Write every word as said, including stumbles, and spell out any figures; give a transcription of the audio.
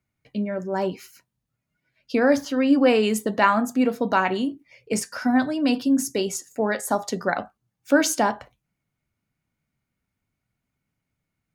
in your life. Here are three ways the Balanced Beautiful Body is currently making space for itself to grow. First up,